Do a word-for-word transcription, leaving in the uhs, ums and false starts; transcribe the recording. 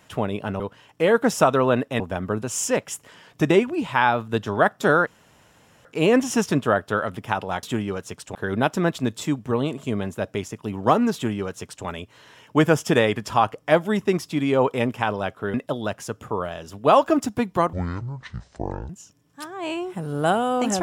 twenty, I know, Erica Sutherland, and November the sixth. Today we have the director and assistant director of the Cadillac studio at six twenty crew, not to mention the two brilliant humans that basically run the studio at six twenty, with us today to talk everything studio and Cadillac crew, Alexa Perez. Welcome to Big Broadway Energy, friends. Hi. Hello. Thanks hello.